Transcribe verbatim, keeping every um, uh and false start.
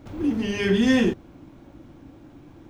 ไม่มีพี่